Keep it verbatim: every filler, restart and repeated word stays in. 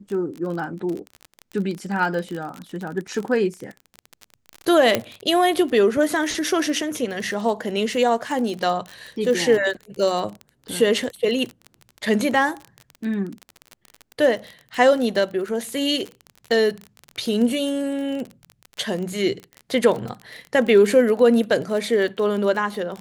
就有难度，就比其他的学校学校就吃亏一些。对，因为就比如说像是硕士申请的时候，肯定是要看你的就是那个学成学历成绩单，嗯，对，还有你的比如说 C 呃平均成绩这种的。但比如说如果你本科是多伦多大学的话，